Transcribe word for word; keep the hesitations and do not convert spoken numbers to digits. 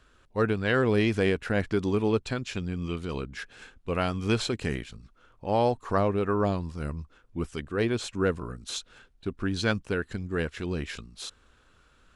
Ordinarily they attracted little attention in the village, but on this occasion all crowded around them with the greatest reverence to present their congratulations.